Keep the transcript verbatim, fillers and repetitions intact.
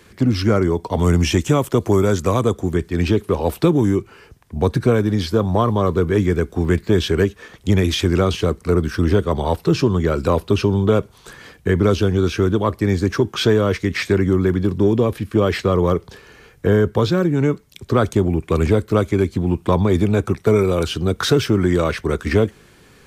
Rüzgar yok ama önümüzdeki hafta Poyraz daha da kuvvetlenecek ve hafta boyu Batı Karadeniz'de, Marmara'da ve Ege'de kuvvetli eserek yine hissedilen şartları düşürecek ama hafta sonu geldi. Hafta sonunda e, biraz önce de söyledim, Akdeniz'de çok kısa yağış geçişleri görülebilir. Doğuda hafif yağışlar var. E, Pazar günü Trakya bulutlanacak. Trakya'daki bulutlanma Edirne Kırklareli arasında kısa süreli yağış bırakacak.